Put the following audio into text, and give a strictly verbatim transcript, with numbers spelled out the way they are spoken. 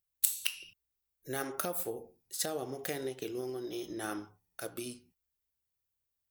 Nam Kafo cawa mukene kilwongo ni nam Kabi.